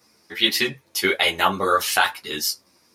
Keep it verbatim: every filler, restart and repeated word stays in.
Attributed to a number of factors.